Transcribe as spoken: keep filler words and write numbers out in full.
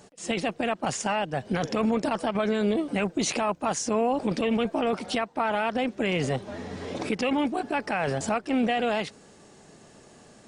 Sexta-feira passada, nós, todo mundo estava trabalhando, né, o fiscal passou, com todo mundo falou que tinha parado a empresa, que todo mundo foi para casa, só que não deram resposta.